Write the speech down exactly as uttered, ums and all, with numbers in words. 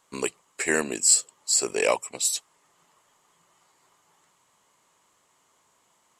"Like pyramids," said the alchemist.